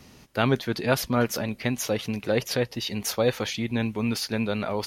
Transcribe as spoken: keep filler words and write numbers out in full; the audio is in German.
Damit wird erstmals ein Kennzeichen gleichzeitig in zwei verschiedenen Bundesländern ausgestellt.